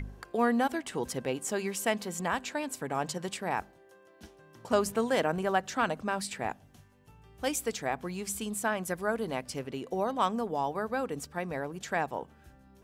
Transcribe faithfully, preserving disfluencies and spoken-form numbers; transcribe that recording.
or another tooltip eight so your scent is not transferred onto the trap. Close the lid on the electronic mouse trap. Place the trap where you've seen signs of rodent activity or along the wall where rodents primarily travel.